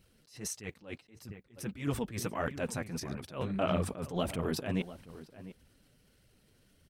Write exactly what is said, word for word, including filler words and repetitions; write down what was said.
artistic, like it's a, it's a beautiful piece of art, that second season of, tele- of of The Leftovers, and the